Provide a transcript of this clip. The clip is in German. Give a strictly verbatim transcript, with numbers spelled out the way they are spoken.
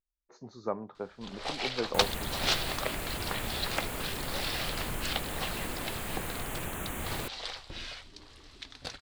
Zusammentreffen mit dem Umweltausschuss.